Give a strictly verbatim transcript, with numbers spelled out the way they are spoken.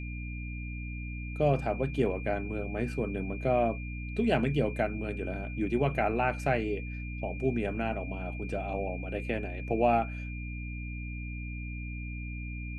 ก็ถามว่าเกี่ยวกับการเมืองไหมส่วนหนึ่งมันก็ทุกอย่างไม่เกี่ยวกับการเมืองอยู่แล้วฮะอยู่ที่ว่าการลากไส้ของผู้มีอำนาจออกมาคุณจะเอาออกมาได้แค่ไหนเพราะว่า